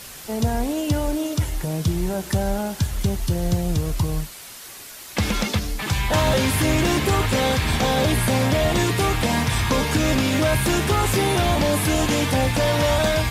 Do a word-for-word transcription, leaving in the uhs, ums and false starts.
出ないように鍵はかけておこう。愛するとか愛されるとか僕には少し重すぎたから